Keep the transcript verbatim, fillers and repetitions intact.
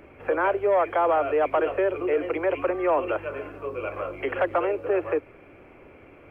Escenario acaba de aparecer el primer premio Ondas. Exactamente se